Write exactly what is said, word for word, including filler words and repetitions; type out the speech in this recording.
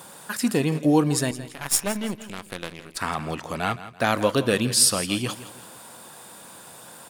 وقتی داریم غر میزنیم که اصلا نمیتونم فلانی رو تحمل کنم، در واقع داریم سایه